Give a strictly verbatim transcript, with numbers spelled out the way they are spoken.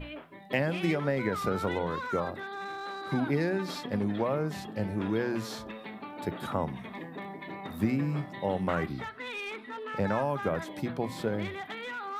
and the Omega, says the Lord God, who is, and who was, and who is to come, the Almighty. And all God's people say,